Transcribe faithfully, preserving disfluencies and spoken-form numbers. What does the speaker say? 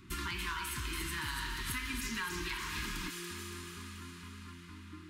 Playhouse is uh, second to none yet.